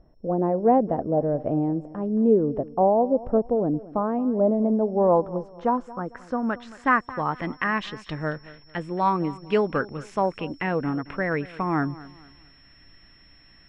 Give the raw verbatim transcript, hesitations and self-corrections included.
When I read that letter of Anne's, I knew that all the purple and fine linen in the world was just like so much sackcloth and ashes to her, as long as Gilbert was sulking out on a prairie farm.